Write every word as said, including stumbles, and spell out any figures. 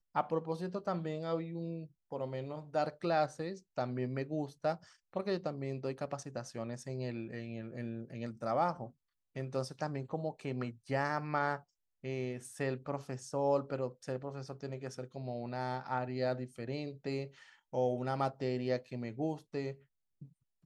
A propósito, también hay un, por lo menos dar clases, también me gusta, porque yo también doy capacitaciones en el, en el, en, en el trabajo. Entonces también como que me llama eh, ser profesor, pero ser profesor tiene que ser como una área diferente o una materia que me guste.